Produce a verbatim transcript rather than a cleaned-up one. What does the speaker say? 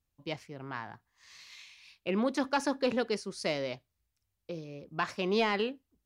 copia firmada. En muchos casos, ¿qué es lo que sucede? Eh, va genial